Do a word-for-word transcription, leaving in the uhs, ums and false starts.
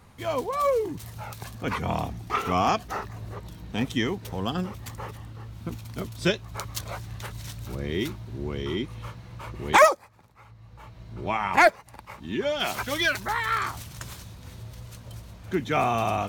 Yo, woo! Good job. Drop. Thank you. Hold on. Nope, nope. Sit. Wait, wait, wait. Ow! Wow. Ow! Yeah. Go get it. Good job.